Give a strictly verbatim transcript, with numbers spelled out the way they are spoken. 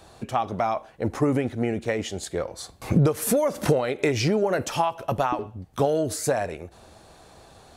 to talk about improving communication skills. The fourth point is you want to talk about goal setting.